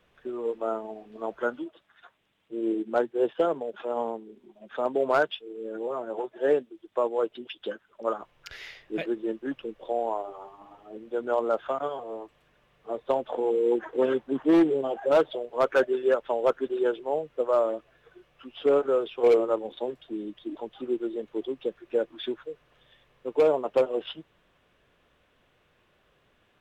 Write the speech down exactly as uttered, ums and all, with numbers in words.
qu'on a, on est en plein doute. Et malgré ça, on fait un, on fait un bon match et euh, voilà, un regret de ne pas avoir été efficace. Voilà. Le ouais. deuxième but, on prend à une demi-heure de la fin, un, un centre au premier côté où on en place, on rate la déviation, enfin on rate le dégagement, ça va toute seule sur un avant-centre qui, qui est tranquille au deuxième poteau, qui a plus qu'à la pousser au fond. Donc ouais, on n'a pas réussi.